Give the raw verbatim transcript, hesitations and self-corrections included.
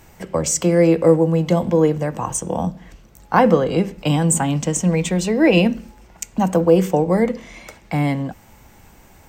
or scary or when we don't believe they're possible. I believe, and scientists and researchers agree, that the way forward and